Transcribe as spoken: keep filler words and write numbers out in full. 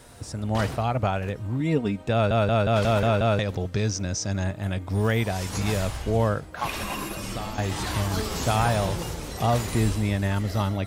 And the more I thought about it, it really does, does, does, does, does, does viable business and a, and a great idea for size and style of Disney and Amazon. Like